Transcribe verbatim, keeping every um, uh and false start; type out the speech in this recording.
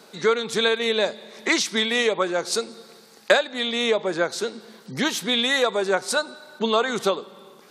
görüntüleriyle işbirliği yapacaksın, el birliği yapacaksın, güç birliği yapacaksın, bunları yutalım.